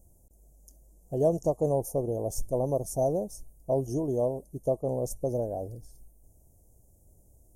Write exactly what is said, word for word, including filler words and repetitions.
Allà on toquen al febrer les calamarsades, al juliol hi toquen les pedregades.